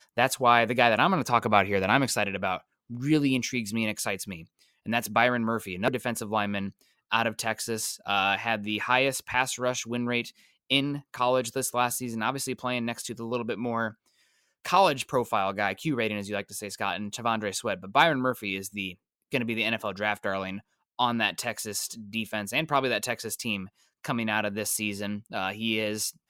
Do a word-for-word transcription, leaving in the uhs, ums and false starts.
That's why the guy that I'm going to talk about here that I'm excited about really intrigues me and excites me. And that's Byron Murphy, another defensive lineman out of Texas, uh, had the highest pass rush win rate in college this last season, obviously playing next to the little bit more college profile guy, Q rating, as you like to say, Scott, and T'Vondre Sweat. But Byron Murphy is the going to be the N F L draft darling on that Texas defense and probably that Texas team coming out of this season. Uh, he is